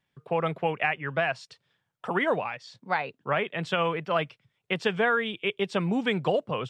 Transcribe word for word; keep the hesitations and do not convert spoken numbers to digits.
quote unquote, at your best career-wise. Right. Right? And so it's like, it's a very, it's a moving goalpost.